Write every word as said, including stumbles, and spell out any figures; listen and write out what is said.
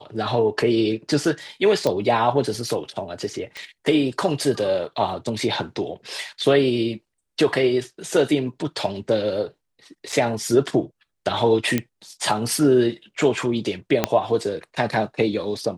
然后可以就是因为手压或者是手冲啊这些可以控制的啊、呃、东西很多，所以就可以设定不同的像食谱，然后去尝试做出一点变化，或者看看可以有什